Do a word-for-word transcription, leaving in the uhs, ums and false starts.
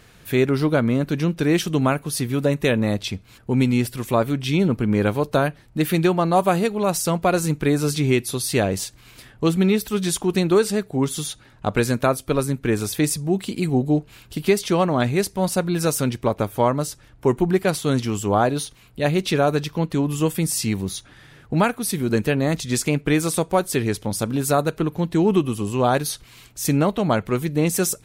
feira o julgamento de um trecho do Marco Civil da Internet. O ministro Flávio Dino, primeiro a votar, defendeu uma nova regulação para as empresas de redes sociais. Os ministros discutem dois recursos apresentados pelas empresas Facebook e Google que questionam a responsabilização de plataformas por publicações de usuários e a retirada de conteúdos ofensivos. O Marco Civil da Internet diz que a empresa só pode ser responsabilizada pelo conteúdo dos usuários se não tomar providências